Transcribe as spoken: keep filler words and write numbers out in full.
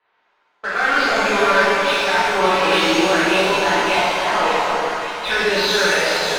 Regardless of your actual location, you are able to get help through this service.